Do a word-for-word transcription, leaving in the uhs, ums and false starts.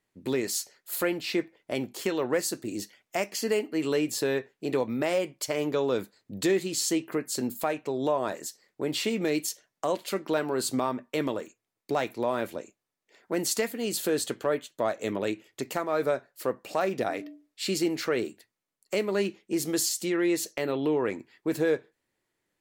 bliss, friendship, and killer recipes accidentally leads her into a mad tangle of dirty secrets and fatal lies when she meets ultra-glamorous mum Emily, Blake Lively. When Stephanie's first approached by Emily to come over for a play date, she's intrigued. Emily is mysterious and alluring, with her